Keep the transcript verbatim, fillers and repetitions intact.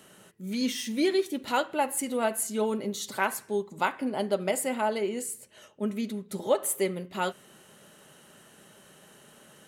wie schwierig die Parkplatzsituation in Straßburg-Wacken an der Messehalle ist und wie du trotzdem einen Park